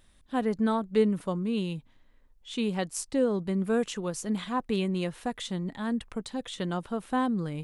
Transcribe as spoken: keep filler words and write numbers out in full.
Had it not been for me, she had still been virtuous and happy in the affection and protection of her family.